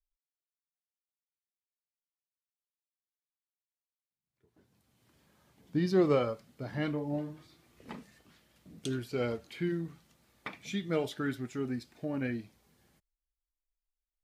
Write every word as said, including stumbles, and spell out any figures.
These are the, the handle arms. There's uh, two sheet metal screws, which are these point A